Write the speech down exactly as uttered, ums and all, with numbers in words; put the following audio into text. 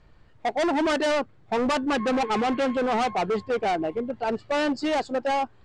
সকলো সময়তে সংবাদ মাধ্যমক আমন্ত্ৰণ জনোৱা হয় পাব্লিচিটিৰ কাৰণে, কিন্তু ট্ৰান্সপাৰেন্সি আচলতে